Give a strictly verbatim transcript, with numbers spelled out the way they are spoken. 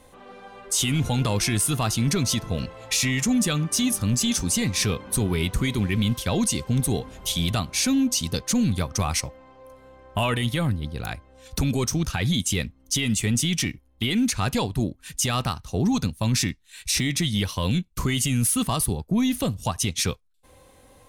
秦皇岛市司法行政系统始终将基层基础建设作为推动人民调解工作提档升级的重要抓手。二零一二年以来，通过出台意见、健全机制、联查调度、加大投入等方式，持之以恒推进司法所规范化建设。